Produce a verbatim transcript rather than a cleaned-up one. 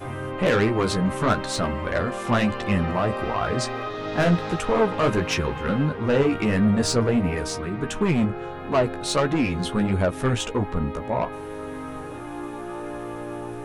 Harry was in front somewhere, flanked in likewise, and the twelve other children lay in miscellaneously between, like sardines when you have first opened the box.